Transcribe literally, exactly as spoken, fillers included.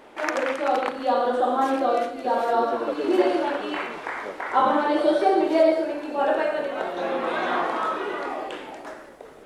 अतिथि आम सम्मानित अतिथि आप सोशल मीडिया शुणी भल पाई